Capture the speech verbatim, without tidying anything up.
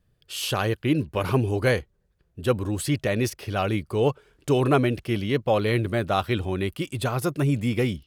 شائقین برہم ہو گئے جب روسی ٹینس کھلاڑی کو ٹورنامنٹ کے لیے پولینڈ میں داخل ہونے کی اجازت نہیں دی گئی۔